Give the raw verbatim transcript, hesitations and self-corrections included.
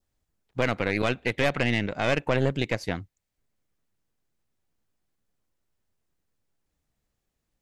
Bueno, pero igual estoy aprendiendo. A ver, ¿cuál es la explicación?